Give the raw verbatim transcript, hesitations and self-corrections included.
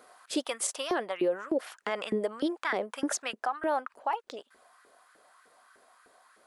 She can stay under your roof, and in the meantime, things may come round quietly.